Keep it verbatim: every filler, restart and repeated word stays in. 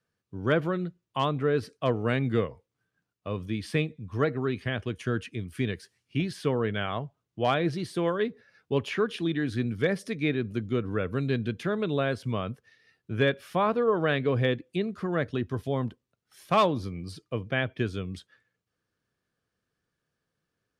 Reverend Andres Arango of the Saint Gregory Catholic Church in Phoenix. He's sorry now. Why is he sorry? Well, church leaders investigated the good Reverend and determined last month that Father Arango had incorrectly performed thousands of baptisms